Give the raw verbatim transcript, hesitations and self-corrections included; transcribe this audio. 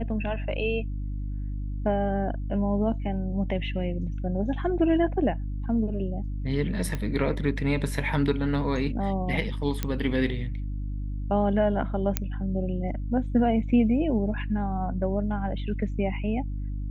ومش عارفة ايه. فالموضوع كان متعب شوية بالنسبة لنا، بس الحمد لله طلع الحمد لله. هي للأسف إجراءات روتينية، بس الحمد لله إن هو إيه لحق اه يخلصوا بدري بدري يعني. اه لا لا خلص الحمد لله. بس بقى يا سيدي، ورحنا دورنا على شركة سياحية.